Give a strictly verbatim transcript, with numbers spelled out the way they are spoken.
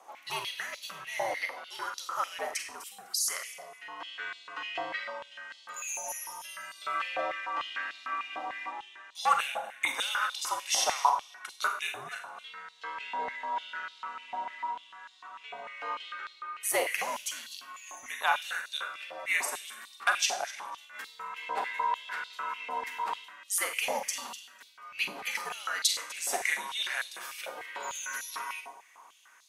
هنا إذاعة صوت الشعب تقدم زكاتي من إعداد ياسين الشاعري. زكاتي من إخراج زكريا الهاتف.